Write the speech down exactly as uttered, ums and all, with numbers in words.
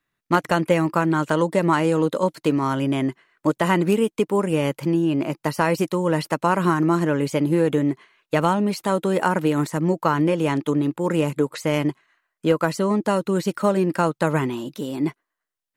Matkanteon kannalta lukema ei ollut optimaalinen, mutta hän viritti purjeet niin, että saisi tuulesta parhaan mahdollisen hyödyn ja valmistautui arvionsa mukaan neljän tunnin purjehdukseen, joka suuntautuisi Colin kautta Raneigiin.